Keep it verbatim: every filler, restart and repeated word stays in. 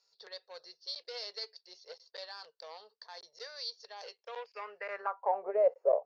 Tre pozitive elektis Esperanton kaj ĝuis la etoson de la kongreso.